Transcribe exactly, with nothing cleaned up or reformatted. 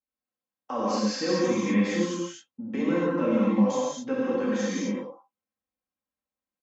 Els seus ingressos venen de l'impost de protecció.